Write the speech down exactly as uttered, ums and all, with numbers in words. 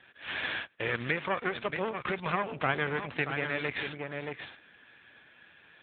Øh, med fra Østerbro og København, dejligt at høre den stemme igen, Alex.